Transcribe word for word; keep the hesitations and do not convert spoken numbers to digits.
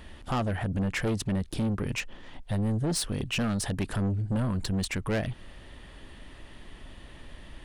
Father had been a tradesman at Cambridge, and in this way Jones had become known to Mister Grey.